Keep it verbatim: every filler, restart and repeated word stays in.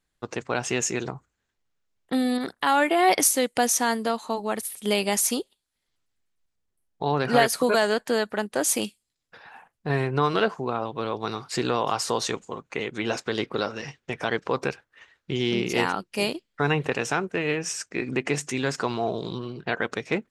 por así decirlo. Mm, ahora estoy pasando Hogwarts Legacy. O de ¿Lo Harry has Potter. jugado tú de pronto? Sí. Eh, no, no lo he jugado, pero bueno, sí lo asocio porque vi las películas de, de Harry Potter. Y es, Ya, ok. suena interesante. Es que- ¿de qué estilo es como un R P G?